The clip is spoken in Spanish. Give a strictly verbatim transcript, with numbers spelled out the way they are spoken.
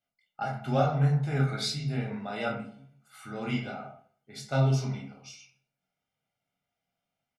Actualmente reside en Miami, Florida, Estados Unidos.